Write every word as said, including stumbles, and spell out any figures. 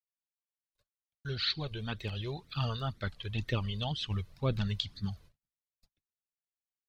Le choix de matériaux a un impact déterminant sur le poids d'un équipement.